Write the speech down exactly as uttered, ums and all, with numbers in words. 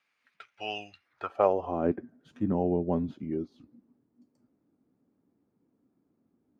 To pull the fell hide, skin over one's ears.